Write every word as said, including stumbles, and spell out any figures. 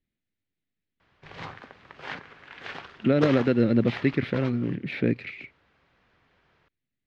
لا لا لا، ده, ده انا بفتكر فعلا، مش فاكر.